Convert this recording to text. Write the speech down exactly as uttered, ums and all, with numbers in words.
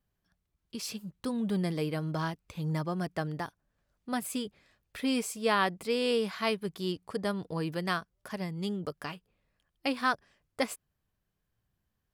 ꯏꯁꯤꯡ ꯇꯨꯡꯗꯨꯅ ꯂꯩꯔꯝꯕ ꯊꯦꯡꯅꯕ ꯃꯇꯝꯗ ꯃꯁꯤ ꯐ꯭ꯔꯤꯖ ꯌꯥꯗ꯭ꯔꯦ ꯍꯥꯏꯕꯒꯤ ꯈꯨꯗꯝ ꯑꯣꯏꯕꯅ ꯈꯔ ꯅꯤꯡꯕ ꯀꯥꯏ꯫ ꯑꯩꯍꯥꯛ ꯇꯁꯦꯡꯅ